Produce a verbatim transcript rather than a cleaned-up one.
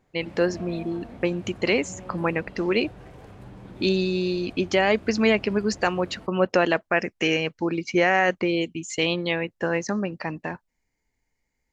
en el dos mil veintitrés, como en octubre. Y, y ya, y pues mira que me gusta mucho como toda la parte de publicidad, de diseño y todo eso, me encanta.